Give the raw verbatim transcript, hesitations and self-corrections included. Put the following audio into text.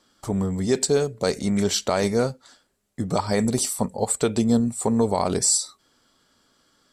Promovierte bei Emil Staiger über Heinrich von Ofterdingen von Novalis.